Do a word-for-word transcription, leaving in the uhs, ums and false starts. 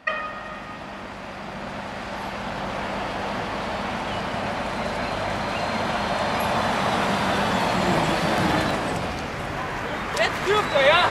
Jetzt dürft ihr, ja?